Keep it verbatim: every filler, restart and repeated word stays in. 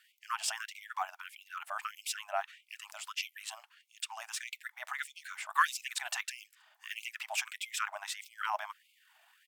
I'm not just saying that to give everybody the benefit of the doubt at first. I'm saying that I you know, think there's legit reason you know, to believe this guy could be a pretty good football coach. Regardless, I think it's going to take time. And I think that people shouldn't get too excited when they see from your Alabama.